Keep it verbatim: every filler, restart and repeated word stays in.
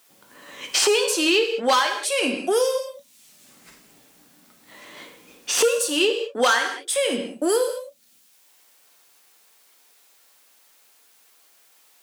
新奇玩具屋，新奇玩具屋。